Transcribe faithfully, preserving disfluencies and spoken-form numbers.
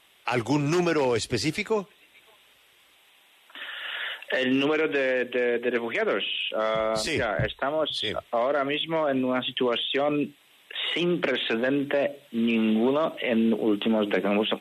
¿Algún número específico? El número de, de, de refugiados. Uh, sí. Mira, estamos sí. ahora mismo en una situación sin precedente ninguno en últimos décadas.